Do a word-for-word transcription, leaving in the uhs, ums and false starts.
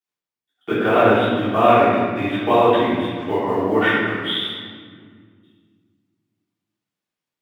The goddess embodies these qualities for her worshippers.